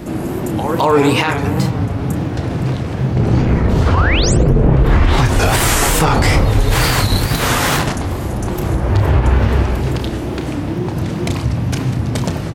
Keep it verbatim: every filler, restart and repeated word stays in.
already happened. What the fuck?